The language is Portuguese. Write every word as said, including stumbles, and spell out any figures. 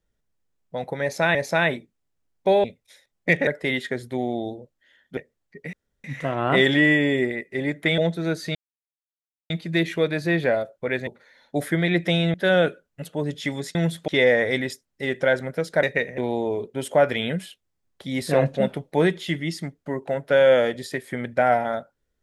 Vamos começar, começar aí. Pô, características do, do- Tá. ele ele tem pontos assim que deixou a desejar. Por exemplo, o filme ele tem muita, uns positivos e uns que é ele, ele traz muitas características do- dos quadrinhos, que isso é um Certo. ponto positivíssimo por conta de ser filme da